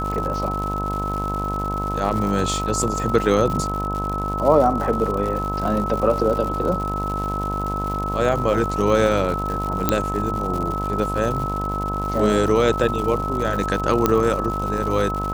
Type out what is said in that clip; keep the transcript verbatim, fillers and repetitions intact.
كده صح. يا عم ماشي يا اسطى، انت بتحب الروايات؟ اه يا عم بحب الروايات. يعني انت قرأت روايات قبل كده؟ اه يا عم قريت رواية كانت عامل لها فيلم وكده فاهم. كان ورواية تانية برضو يعني كانت أول رواية قريتها اللي هي رواية